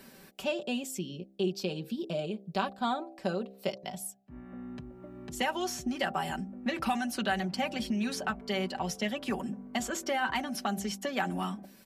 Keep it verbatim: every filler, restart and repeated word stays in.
K A C H A V A dot com, Code FITNESS. Servus Niederbayern. Willkommen zu deinem täglichen News-Update aus der Region. Es ist der einundzwanzigster Januar.